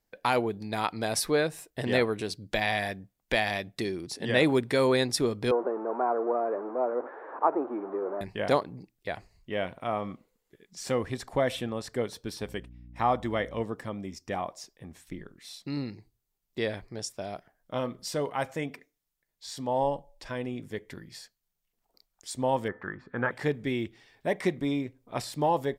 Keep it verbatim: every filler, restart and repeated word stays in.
I would not mess with, and yeah. they were just bad, bad dudes. And yeah. they would go into a building no matter what, and whatever. I think you can do it, man. Yeah. Don't, yeah. Yeah. Um, so his question, let's go specific. How do I overcome these doubts and fears? Mm. Yeah, missed that. Um, so I think small, tiny victories. Small victories. And that could be that could be a small victory